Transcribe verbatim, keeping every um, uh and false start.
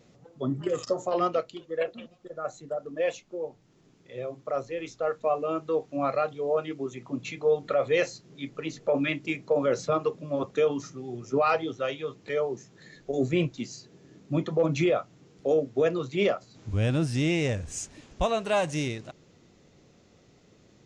Bom dia, estou falando aqui diretamente da Cidade do México. É um prazer estar falando com a Rádio Ônibus e contigo outra vez, e principalmente conversando com os teus usuários aí, os teus ouvintes. Muito bom dia, ou buenos dias. Buenos dias. Paulo Andrade.